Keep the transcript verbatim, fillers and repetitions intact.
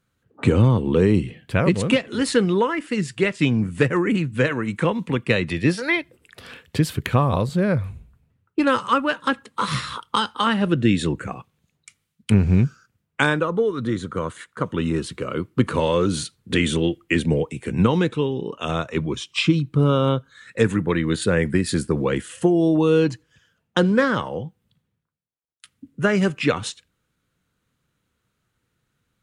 Golly. Terrible. It's get, listen, life is getting very, very complicated, isn't it? It is for cars, yeah. You know, I, I, I, I have a diesel car. Mm-hmm. And I bought the diesel car a couple of years ago because diesel is more economical. Uh, it was cheaper. Everybody was saying this is the way forward. And now they have just